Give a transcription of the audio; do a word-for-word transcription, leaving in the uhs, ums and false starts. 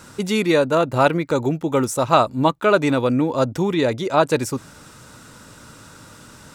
ನೈಜೀರಿಯಾದ ಧಾರ್ಮಿಕ ಗುಂಪುಗಳು ಸಹ ಮಕ್ಕಳ ದಿನವನ್ನು ಅದ್ಧೂರಿಯಾಗಿ ಆಚರಿಸುತ್ತವೆ.